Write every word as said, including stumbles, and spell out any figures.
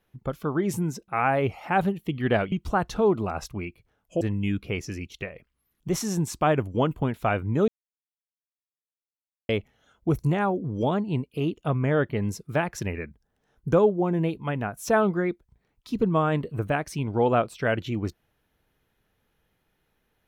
but for reasons I haven't figured out, he plateaued last week, holding new cases each day. This is in spite of one point five million with now one in eight Americans vaccinated. Though one in eight might not sound great, keep in mind the vaccine rollout strategy was